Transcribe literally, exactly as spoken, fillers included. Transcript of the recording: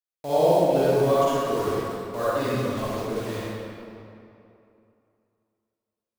All who live watch for are in the public domain.